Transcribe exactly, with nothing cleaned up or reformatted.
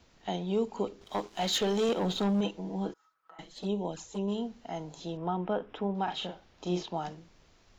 And you could actually also make note that he was singing and he mumbled too much this one.